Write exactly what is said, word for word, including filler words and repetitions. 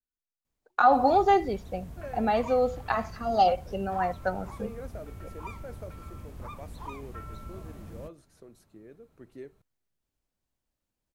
Alguns existem. É, é mais os, as ralé que não é tão assim. Isso é engraçado, porque é muito mais fácil você encontrar pastor, pessoas religiosas que são de esquerda, porque